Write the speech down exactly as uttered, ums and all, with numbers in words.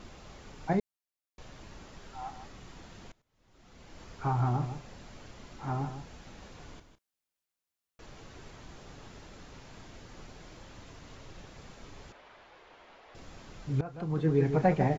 हाँ हाँ हाँ। लत तो मुझे भी है, पता है क्या है।